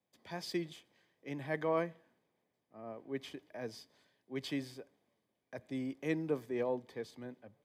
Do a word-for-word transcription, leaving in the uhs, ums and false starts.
passage in Haggai, uh, which as which is at the end of the Old Testament, a